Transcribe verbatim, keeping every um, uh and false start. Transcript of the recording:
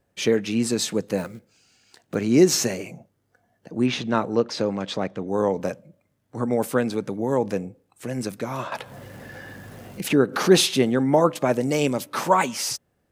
share Jesus with them. But he is saying that we should not look so much like the world, that we're more friends with the world than friends of God. If you're a Christian, you're marked by the name of Christ.